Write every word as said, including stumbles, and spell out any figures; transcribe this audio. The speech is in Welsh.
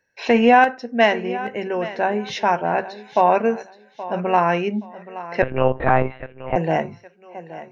Lleuad melyn aelodau siarad ffordd ymlaen cefnogaeth Helen.